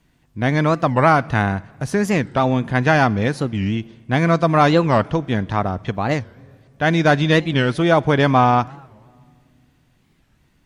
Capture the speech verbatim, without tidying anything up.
နိုင်ငံတော်သမ္မတထံအစင်းစင်တာဝန်ခံကြရမယ်ဆိုပြီးနိုင်ငံတော်သမ္မတရုံးကထုတ်ပြန်ထားတာဖြစ်ပါတယ်။တိုင်းဒေသကြီးနဲ့ပြည်နယ်အစိုးရအဖွဲ့ထဲမှာ